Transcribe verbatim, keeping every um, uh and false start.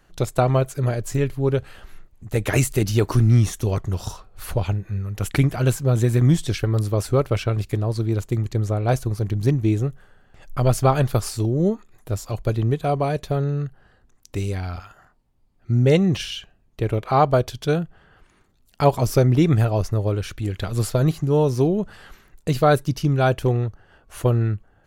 dass damals immer erzählt wurde, der Geist der Diakonie ist dort noch vorhanden. Und das klingt alles immer sehr, sehr mystisch, wenn man sowas hört. Wahrscheinlich genauso wie das Ding mit dem Leistungs- und dem Sinnwesen. Aber es war einfach so, dass auch bei den Mitarbeitern der Mensch, der dort arbeitete, auch aus seinem Leben heraus eine Rolle spielte. Also es war nicht nur so, ich war jetzt die Teamleitung von